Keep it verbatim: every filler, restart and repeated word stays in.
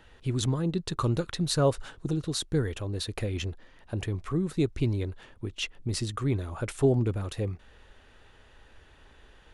He was minded to conduct himself with a little spirit on this occasion, and to improve the opinion which Missus Greenow had formed about him.